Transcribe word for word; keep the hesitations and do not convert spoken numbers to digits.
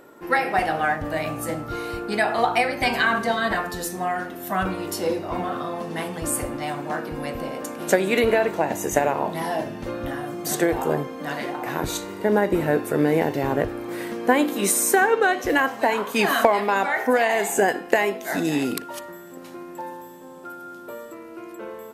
Great way to learn things, and you know, everything I've done, I've just learned from YouTube on my own, mainly sitting down working with it. So you didn't go to classes at all? No, no. Not Strictly? At all. Not at all. Gosh, there may be hope for me, I doubt it. Thank you so much, and I thank you for Happy my birthday. present. Thank birthday. you.